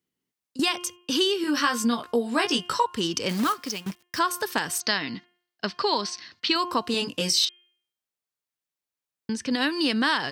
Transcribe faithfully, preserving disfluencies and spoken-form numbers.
Yet he who has not already copied in marketing cast the first stone. Of course, pure copying is sh- can only emerge